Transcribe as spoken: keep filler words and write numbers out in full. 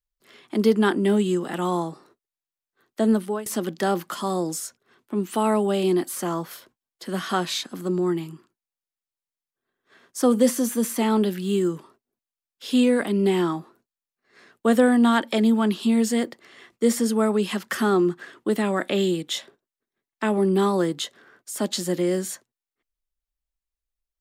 and did not know you at all. Then the voice of a dove calls from far away in itself to the hush of the morning. So this is the sound of you, here and now. Whether or not anyone hears it, this is where we have come with our age, our knowledge, such as it is,